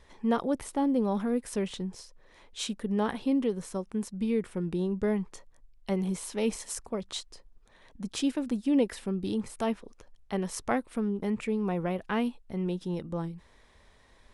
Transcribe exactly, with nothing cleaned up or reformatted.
Notwithstanding all her exertions, she could not hinder the Sultan's beard from being burnt, and his face scorched, the chief of the eunuchs from being stifled, and a spark from entering my right eye and making it blind.